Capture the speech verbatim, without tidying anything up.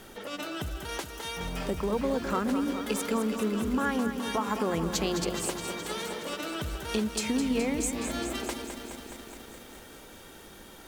The global economy is going through mind-boggling changes. In two years,